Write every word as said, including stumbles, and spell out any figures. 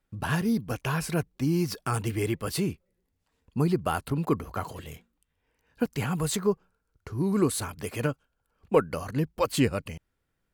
भारी बतास र तेज आँधीबेहरीपछि मैले बाथरुमको ढोका खोलेँ र त्यहाँ बसेको ठुलो साँप देखेर म डरले पछि हटेँ।